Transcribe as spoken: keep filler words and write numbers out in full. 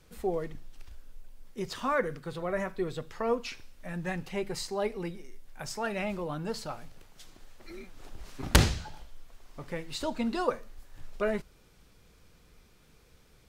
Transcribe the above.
forward, it's harder because what I have to do is approach and then take a slightly a slight angle on this side. Okay, you still can do it, but I